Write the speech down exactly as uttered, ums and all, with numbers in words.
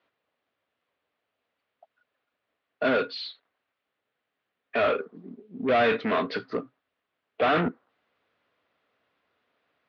Evet. Ya, gayet mantıklı. Ben